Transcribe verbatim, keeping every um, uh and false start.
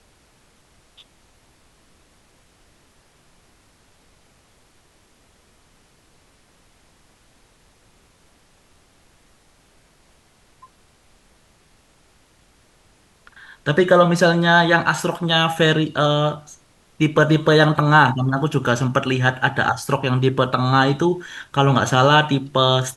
Tapi kalau misalnya yang Astroknya very eh, tipe-tipe yang tengah, karena aku juga sempat lihat ada Astrok yang tipe tengah itu kalau nggak salah tipe